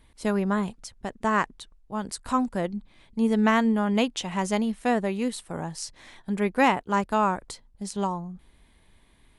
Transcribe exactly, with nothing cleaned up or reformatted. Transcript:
So we might, but that, once conquered, neither man nor nature has any further use for us, and regret, like art, is long.